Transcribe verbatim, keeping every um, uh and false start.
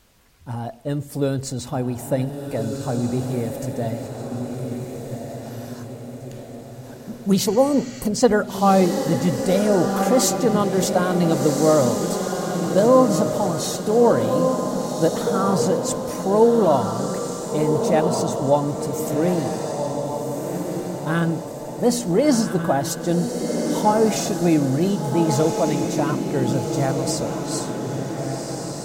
uh, influences how we think and how we behave today. We shall then consider how the Judeo-Christian understanding of the world builds upon a story that has its prologue in Genesis one to three. And this raises the question, how should we read these opening chapters of Genesis?